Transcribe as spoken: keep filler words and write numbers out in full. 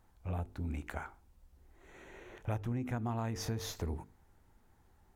Latunika. Latunika mala aj sestru.